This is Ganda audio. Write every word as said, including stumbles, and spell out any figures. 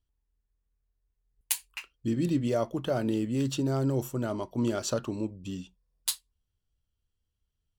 bibiri byakutaano eby'ekinaana ofuna amakumi asatu mu bbiri.